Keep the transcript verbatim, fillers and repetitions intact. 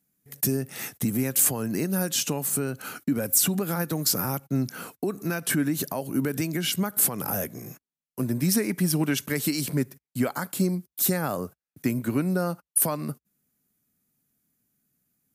die wertvollen Inhaltsstoffe, über Zubereitungsarten und natürlich auch über den Geschmack von Algen. Und in dieser Episode spreche ich mit Joachim Kjerl, den Gründer von